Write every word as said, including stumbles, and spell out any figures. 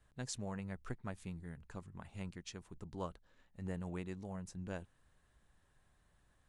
Next morning I pricked my finger and covered my handkerchief with the blood, and then awaited Lawrence in bed.